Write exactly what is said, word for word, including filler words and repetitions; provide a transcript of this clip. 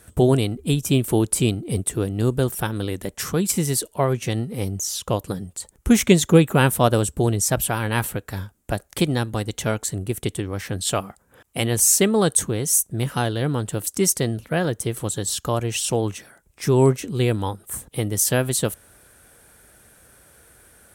Born in eighteen fourteen into a noble family that traces its origin in Scotland. Pushkin's great-grandfather was born in sub-Saharan Africa, but kidnapped by the Turks and gifted to the Russian Tsar. In a similar twist, Mikhail Lermontov's distant relative was a Scottish soldier, George Learmonth, in the service of